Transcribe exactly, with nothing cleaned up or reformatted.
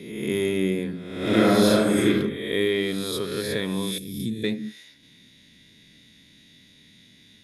eh, eh, nosotros tenemos I T.